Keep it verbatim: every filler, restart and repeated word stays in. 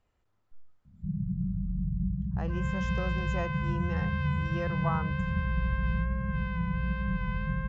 алиса что означает имя ерванд